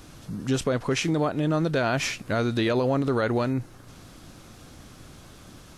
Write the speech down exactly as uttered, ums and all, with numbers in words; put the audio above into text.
just by pushing the button in on the dash, either the yellow one or the red one.